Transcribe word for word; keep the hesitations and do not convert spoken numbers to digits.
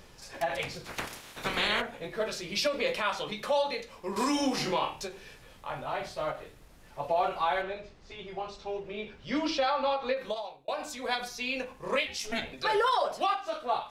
At Exeter, the mayor, in courtesy, he showed me a castle. He called it Rougemont. And I started. A bard of Ireland, see, he once told me, you shall not live long once you have seen Richmond. My lord! What's o'clock?